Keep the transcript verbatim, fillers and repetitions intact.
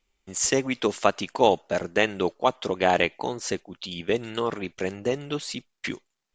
In seguito faticò perdendo quattro gare consecutive non riprendendosi più.